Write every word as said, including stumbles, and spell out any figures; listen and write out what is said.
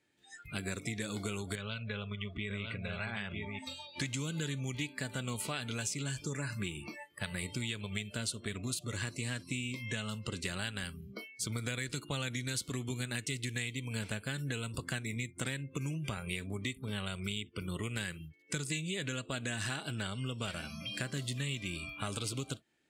agar tidak ugal-ugalan dalam menyupiri kendaraan. Tujuan dari mudik, kata Nova, adalah silaturahmi. Karena itu ia meminta sopir bus berhati-hati dalam perjalanan. Sementara itu, Kepala Dinas Perhubungan Aceh Junaidi mengatakan dalam pekan ini tren penumpang yang mudik mengalami penurunan. Tertinggi adalah pada H enam Lebaran, kata Junaidi. Hal tersebut ter